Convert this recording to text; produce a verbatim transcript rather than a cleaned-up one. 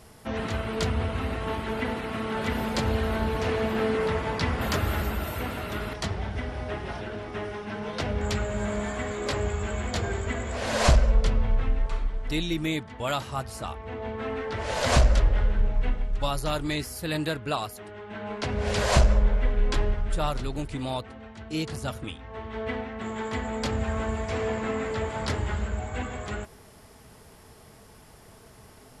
दिल्ली में बड़ा हादसा, बाजार में सिलेंडर ब्लास्ट, चार लोगों की मौत, एक जख्मी।